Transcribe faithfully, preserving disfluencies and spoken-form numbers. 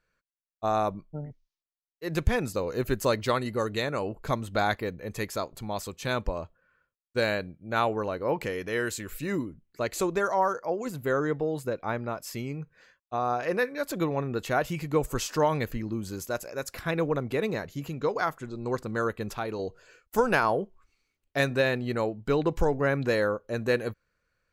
Um, right. It depends though. If it's like Johnny Gargano comes back and, and takes out Tommaso Ciampa, then now we're like, okay, there's your feud. Like, so there are always variables that I'm not seeing. Uh, and then that's a good one in the chat. He could go for Strong if he loses. That's that's kind of what I'm getting at. He can go after the North American title for now, and then, you know, build a program there, and then if